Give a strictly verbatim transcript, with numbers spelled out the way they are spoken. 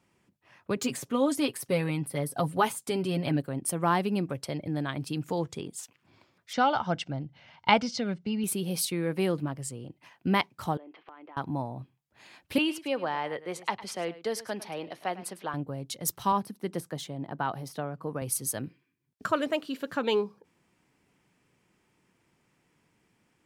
which explores the experiences of West Indian immigrants arriving in Britain in the nineteen forties. Charlotte Hodgman, editor of B B C History Revealed magazine, met Colin to find out more. Please be aware that this episode does contain offensive language as part of the discussion about historical racism. Colin, thank you for coming.